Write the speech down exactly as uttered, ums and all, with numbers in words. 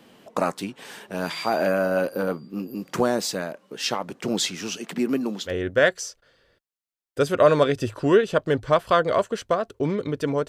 Mailbags. Das wird auch nochmal richtig cool. Ich habe mir ein paar Fragen aufgespart, um mit dem heutigen